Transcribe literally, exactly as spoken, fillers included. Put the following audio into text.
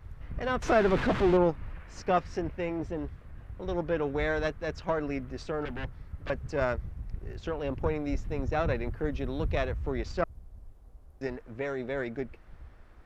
And outside of a couple little scuffs and things and a little bit of wear, that, that's hardly discernible. But uh, certainly I'm pointing these things out. I'd encourage you to look at it for yourself. It's in very, very good